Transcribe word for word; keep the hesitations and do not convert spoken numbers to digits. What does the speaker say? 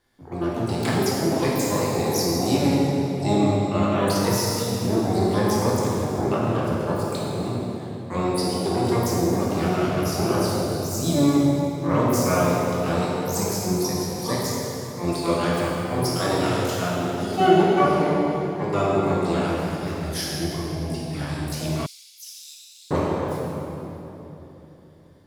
Und den ganz groben Rechtsfall, der ist so neben dem äh, Alt S vier so ganz kurz mit dem Button einfach draufgedrücken. Und ich drücke trotzdem blockieren an. Das ist also sieben, neun, zwei, drei, sechs, fünf, sechs, fünf, sechs. Und dort einfach uns eine Nachricht schreiben. Und dann bekommt ihr einfach eine Spur um die Geheimthema.